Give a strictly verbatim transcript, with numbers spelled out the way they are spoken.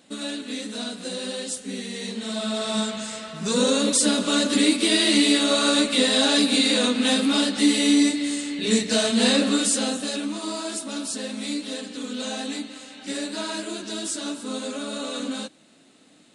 Δόξα Πατρί και Υιό και Αγίο Πνεύματι, λιτανεύουσα θερμός παύσε μήτερ του λάλη και γαρούτος αφορών.